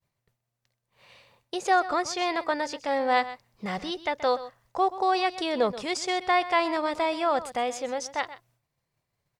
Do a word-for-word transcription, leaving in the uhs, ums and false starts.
以上、今週のこの時間はナビータと高校野球の九州大会の話題をお伝えしました。